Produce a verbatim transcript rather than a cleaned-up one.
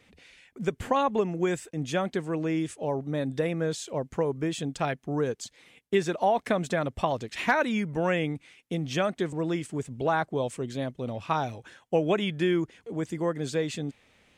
The problem with injunctive relief or mandamus or prohibition-type writs is it all comes down to politics. How do you bring injunctive relief with Blackwell, for example, in Ohio? Or what do you do with the organization